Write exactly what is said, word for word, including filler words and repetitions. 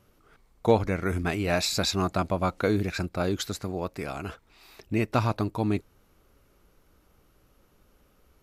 kohderyhmä iässä, sanotaanpa vaikka yhdeksän- tai yksitoistavuotiaana, niin tahaton komikko